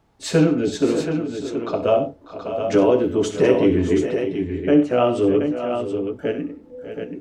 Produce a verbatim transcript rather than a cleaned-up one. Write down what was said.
sır kadar cevap dostu dedi. Ben trans olup, ben